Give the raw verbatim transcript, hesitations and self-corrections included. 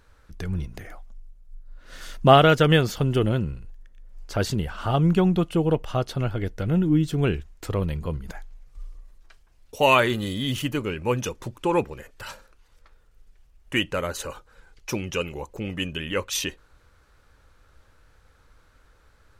때문인데요. 말하자면 선조는 자신이 함경도 쪽으로 파천을 하겠다는 의중을 드러낸 겁니다. 과인이 이희득을 먼저 북도로 보냈다. 뒤따라서 중전과 궁빈들 역시